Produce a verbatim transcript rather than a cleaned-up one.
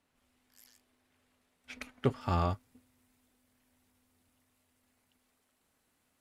Drück doch H.